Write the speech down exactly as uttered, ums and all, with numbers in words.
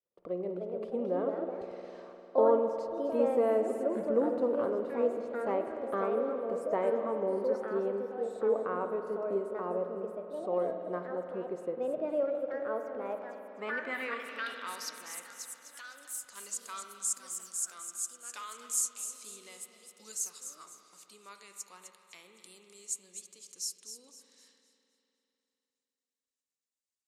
bringen, nicht nur Kinder. Und diese Blutung an und für sich zeigt an, dass dein Hormonsystem so arbeitet, wie es arbeiten soll, nach Naturgesetz. Wenn die Periodenzyklen ausbleibt, wenn die Periodenzyklen ausbleibt, kann es ganz, ganz, ganz, ganz viele Ursachen haben. Auf die mag ich jetzt gar nicht eingehen. Mir ist nur wichtig, dass du